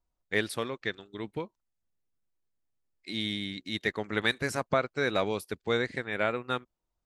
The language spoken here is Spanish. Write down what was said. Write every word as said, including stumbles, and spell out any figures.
él solo que en un grupo y, y te complementa esa parte de la voz. Te puede generar una